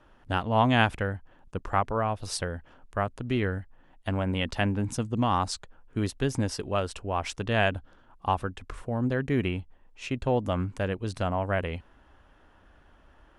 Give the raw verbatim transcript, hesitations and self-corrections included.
Not long after, the proper officer brought the bier, and when the attendants of the mosque, whose business it was to wash the dead, offered to perform their duty, she told them that it was done already.